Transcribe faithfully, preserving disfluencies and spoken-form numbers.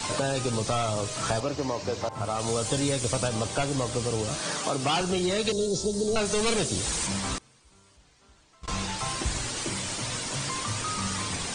पता है कि मुता खैबर के मौके पर हराम हुआ, फिर यह है कि फतह मक्का के मौके पर हुआ, और बाद में यह है कि नहीं उसने बिल्कुल तो उमर ने किया।